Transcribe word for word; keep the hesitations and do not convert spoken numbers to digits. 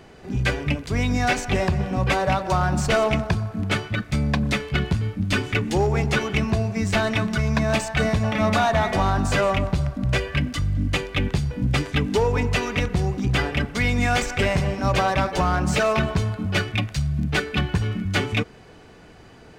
When you bring your stem, no better go on some. If you go into the movies and you bring your stem, no better go on some. If you go into the boogie and you bring your stem, no better go on some.